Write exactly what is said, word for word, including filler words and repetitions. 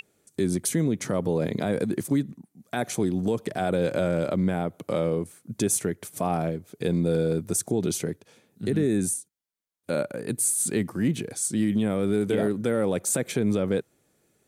is extremely troubling. I, if we actually look at a, a, a map of District Five in the the school district, mm-hmm. it is uh, it's egregious. You, you know, there there, yeah. there are like sections of it